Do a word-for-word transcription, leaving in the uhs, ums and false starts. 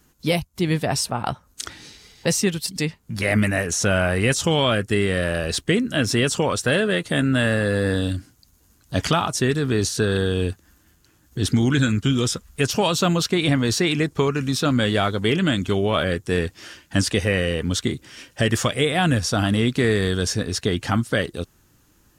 Ja, det vil være svaret. Hvad siger du til det? Jamen altså, jeg tror, at det er spændt. Altså, jeg tror stadigvæk, han øh, er klar til det, hvis, øh, hvis muligheden byder sig. Jeg tror så måske, han vil se lidt på det, ligesom Jakob Ellemann gjorde, at øh, han skal have, måske have det forærende, så han ikke øh, skal i kampvalg.